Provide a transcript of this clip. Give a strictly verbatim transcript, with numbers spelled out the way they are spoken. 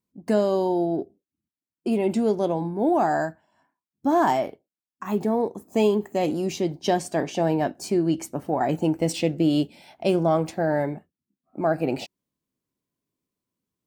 go, you know, do a little more, but I don't think that you should just start showing up two weeks before. I think this should be a long-term marketing